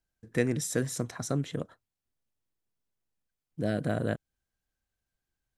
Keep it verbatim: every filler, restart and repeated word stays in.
التاني لسه لسه متحسمش بقى. ده ده ده